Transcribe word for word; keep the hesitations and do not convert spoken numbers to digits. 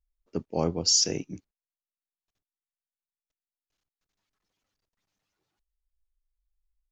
the boy was saying.